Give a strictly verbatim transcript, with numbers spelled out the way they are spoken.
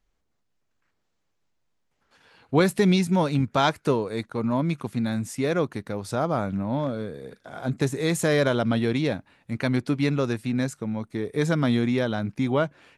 O este mismo impacto económico, financiero que causaba, ¿no? Eh, antes esa era la mayoría. En cambio, tú bien lo defines como que esa mayoría, la antigua,